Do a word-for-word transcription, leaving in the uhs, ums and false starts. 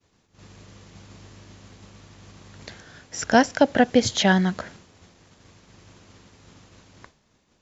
сказка про песчанок